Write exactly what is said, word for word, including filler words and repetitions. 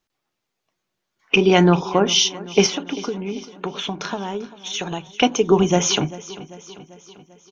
Eleanor Rosch est surtout connue pour son travail sur la catégorisation.